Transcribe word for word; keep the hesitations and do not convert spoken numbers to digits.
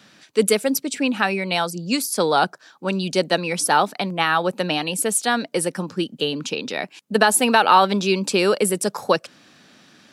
The difference between how your nails used to look when you did them yourself and now with the Mani system is a complete game changer. The best thing about Olive and June too is it's a quick